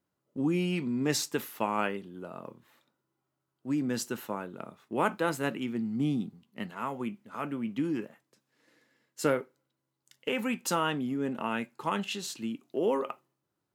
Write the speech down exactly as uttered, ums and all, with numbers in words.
We mystify love. We mystify love. What does that even mean? And how we how do we do that? So every time you and I consciously or